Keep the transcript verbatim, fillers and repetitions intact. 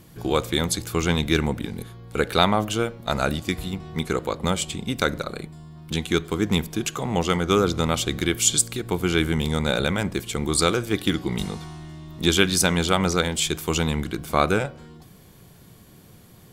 ułatwiających tworzenie gier mobilnych, reklama w grze, analityki, mikropłatności itd. Dzięki odpowiednim wtyczkom możemy dodać do naszej gry wszystkie powyżej wymienione elementy w ciągu zaledwie kilku minut. Jeżeli zamierzamy zająć się tworzeniem gry dwa D,